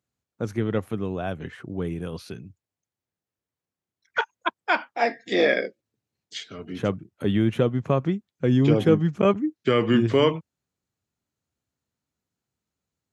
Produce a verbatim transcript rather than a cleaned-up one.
Let's give it up for the lavish Wade Ilson. I can't. Chubby. Chubby. Are you a chubby puppy? Are you chubby, a chubby puppy? Chubby yes, pup.